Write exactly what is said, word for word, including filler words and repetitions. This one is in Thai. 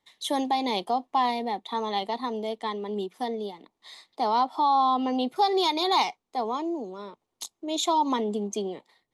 ชวนไปไหนก็ไป แบบทำอะไรก็ทำด้วยกัน มันมีเพื่อนเรียนอะ แต่ว่าพอมันมีเพื่อนเรียนเนี่ยแหละ แต่ว่าหนูอะ ไม่ชอบมันจริง ๆ อะ